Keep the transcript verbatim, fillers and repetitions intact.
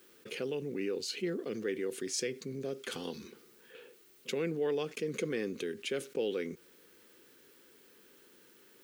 Hell on Wheels here on radio free satan dot com. Join Warlock and Commander Jeff Bowling